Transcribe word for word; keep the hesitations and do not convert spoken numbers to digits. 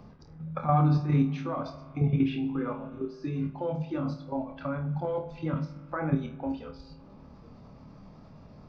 how to say trust in Haitian Creole. You say confiance one more time. Confiance. Finally, confiance.